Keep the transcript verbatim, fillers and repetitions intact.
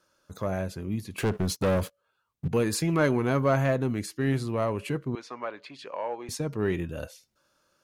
class and we used to trip and stuff. But it seemed like whenever I had them experiences where I was tripping with somebody, the teacher always separated us.